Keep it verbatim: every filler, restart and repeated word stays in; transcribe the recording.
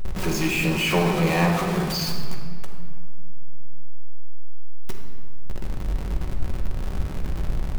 position shortly afterwards.